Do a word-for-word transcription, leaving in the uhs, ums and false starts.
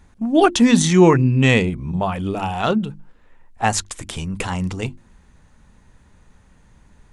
"What is your name, my lad?" asked the king kindly.